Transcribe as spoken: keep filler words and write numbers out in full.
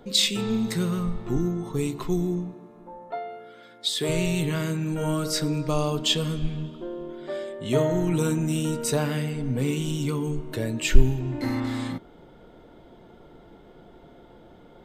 情歌不会哭，虽然我曾保证有了你再没有感触。